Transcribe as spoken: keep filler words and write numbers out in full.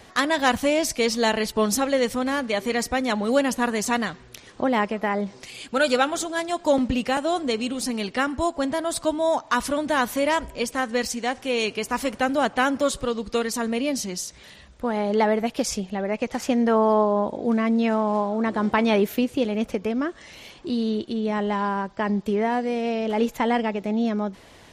Ana Garcés, que es la responsable de zona de Acera España. Muy buenas tardes, Ana. Hola, ¿qué tal? Bueno, llevamos un año complicado de virus en el campo. Cuéntanos cómo afronta Acera esta adversidad que, que está afectando a tantos productores almerienses. Pues la verdad es que sí, la verdad es que está siendo un año, una campaña difícil en este tema y, y a la cantidad de la lista larga que teníamos